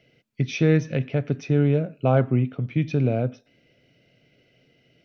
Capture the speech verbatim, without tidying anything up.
It shares a cafeteria, library, computer labs,